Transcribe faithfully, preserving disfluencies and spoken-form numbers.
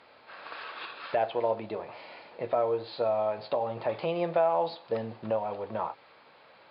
that's what I'll be doing. If I was uh, installing titanium valves, then no, I would not.